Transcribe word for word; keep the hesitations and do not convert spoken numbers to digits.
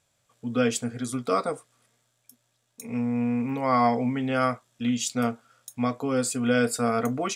удачных результатов. Ну а у меня лично macOS является рабочей